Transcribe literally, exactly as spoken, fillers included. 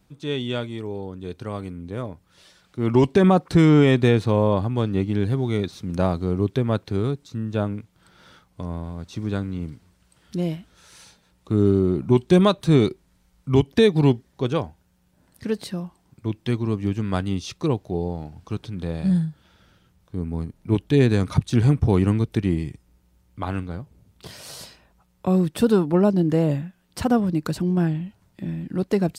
번째 이야기로 이제 들어가겠는데요. 그 롯데마트에 대해서 한번 얘기를 해보겠습니다. 그 롯데마트 진장 어, 지부장님. 네. 그 롯데마트 롯데그룹 거죠? 그렇죠. 롯데그룹 요즘 많이 시끄럽고 그렇던데 음. 그 뭐 롯데에 대한 갑질 횡포 이런 것들이 많은가요? 어우 저도 몰랐는데 찾아보니까 정말 예, 롯데 갑